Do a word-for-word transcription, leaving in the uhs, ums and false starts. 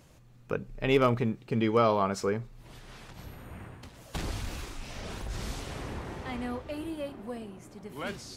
But any of them can, can do well, honestly. I know eighty-eight ways to defeat. Let's